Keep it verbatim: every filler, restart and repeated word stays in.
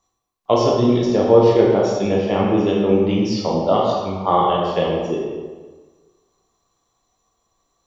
Außerdem ist er häufiger Gast in der Fernsehsendung "Links vom Dach" im H eins Fernsehen.